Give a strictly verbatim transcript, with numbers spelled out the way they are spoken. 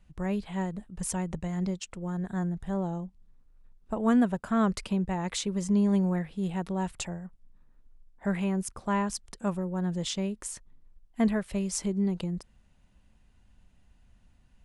bright head beside the bandaged one on the pillow. But when the Vicomte came back, she was kneeling where he had left her, her hands clasped over one of the shakes, and her face hidden against